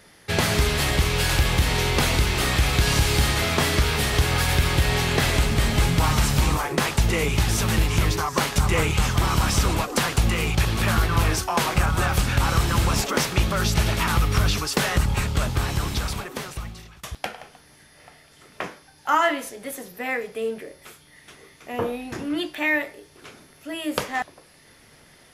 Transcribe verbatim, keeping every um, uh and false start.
Something in here's not right today. Why am I so uptight today? Paranoia is all I got left. I don't know what stressed me first, how the pressure was fed, but I know just what it feels like to... Obviously, this is very dangerous. And you need parents, please have